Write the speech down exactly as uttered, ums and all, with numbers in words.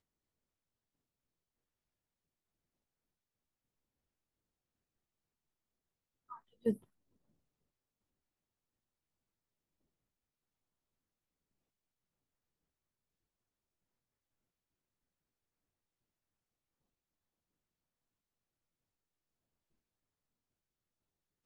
就